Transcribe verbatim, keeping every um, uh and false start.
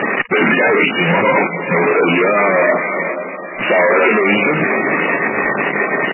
Delicadísimo, ¿no? Me gustaría saber, lo dices.